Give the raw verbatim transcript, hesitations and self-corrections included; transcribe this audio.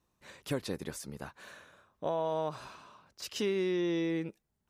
결제해드렸습니다. 어, 치킨